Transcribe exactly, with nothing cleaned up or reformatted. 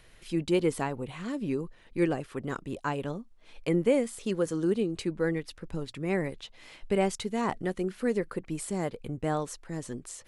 If you did as I would have you, your life would not be idle. In this he was alluding to Bernard's proposed marriage, but as to that nothing further could be said in Belle's presence.